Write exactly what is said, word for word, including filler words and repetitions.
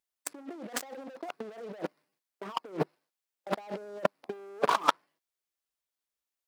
बता दें देखो अंदर इधर यहाँ पे बता दें आपको, हाँ